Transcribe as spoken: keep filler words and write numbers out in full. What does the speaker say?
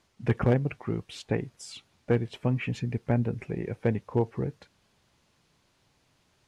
The Climate Group states that it functions independently of any corporate